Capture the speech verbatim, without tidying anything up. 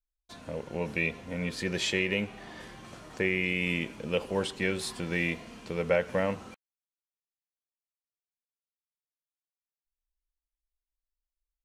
will be, and you see the shading the the horse gives to the to the background.